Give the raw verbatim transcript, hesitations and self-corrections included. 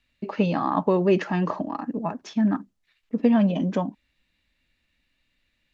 溃疡啊，或者胃穿孔啊，哇，天呐，就非常严重。